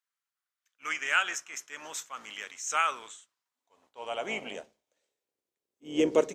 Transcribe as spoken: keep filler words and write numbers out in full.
Lo ideal es que estemos familiarizados con toda la Biblia. Y en particular,